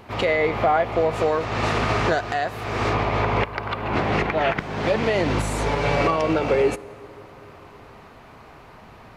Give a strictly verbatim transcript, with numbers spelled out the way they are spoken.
K five four four F. The Goodman's model number is